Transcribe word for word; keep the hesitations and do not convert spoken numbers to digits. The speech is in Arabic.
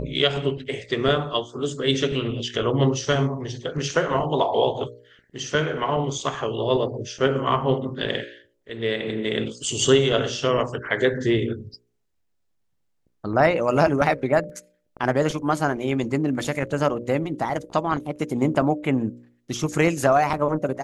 ياخدوا اهتمام او فلوس باي شكل من الاشكال. هم مش فاهم مش فا- مش فارق معاهم العواطف، مش فارق معاهم الصح والغلط، مش فارق معاهم آه، ان ان الخصوصيه، الشرف، الحاجات دي. والله والله الواحد بجد، انا بقيت اشوف مثلا ايه من ضمن المشاكل اللي بتظهر قدامي. انت عارف طبعا حته ان انت ممكن تشوف ريلز او اي حاجه وانت